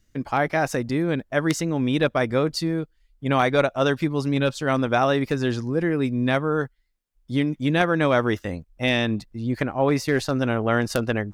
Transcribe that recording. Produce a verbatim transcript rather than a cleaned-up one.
podcasts I do, and every single meetup I go to, you know, I go to other people's meetups around the Valley because there's literally never, you you never know everything. And you can always hear something or learn something or